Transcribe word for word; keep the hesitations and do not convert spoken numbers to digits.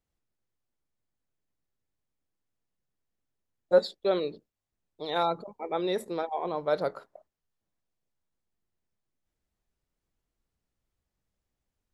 Das stimmt. Ja, kommt man beim nächsten Mal auch noch weiter.